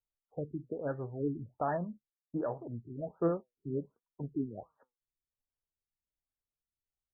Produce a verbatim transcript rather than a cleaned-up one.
fertigte er sowohl in Stein wie auch in Bronze, Holz und Glas.